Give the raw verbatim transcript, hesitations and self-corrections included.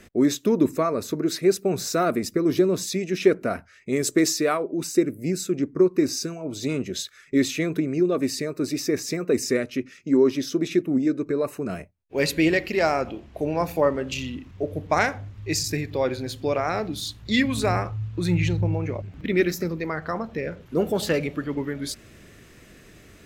O estudo fala sobre os responsáveis pelo genocídio Chetá, em especial o Serviço de Proteção aos Índios, extinto em mil novecentos e sessenta e sete e hoje substituído pela FUNAI. O S P I ele é criado como uma forma de ocupar esses territórios inexplorados e usar os indígenas como mão de obra. Primeiro eles tentam demarcar uma terra, não conseguem porque o governo do